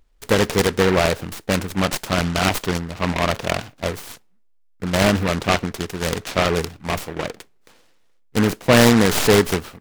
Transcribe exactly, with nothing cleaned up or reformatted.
dedicated their life and spent as much time mastering the harmonica as the man who I'm talking to today, Charlie Musselwhite. In his playing, there's shades of